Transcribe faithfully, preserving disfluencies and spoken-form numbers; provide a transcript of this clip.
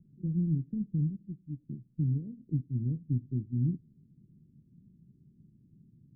termine le championnat cycliste senior et junior des États-Unis.